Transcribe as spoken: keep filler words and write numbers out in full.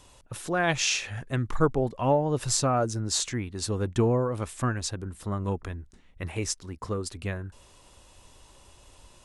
A flash empurpled all the facades in the street as though the door of a furnace had been flung open and hastily closed again.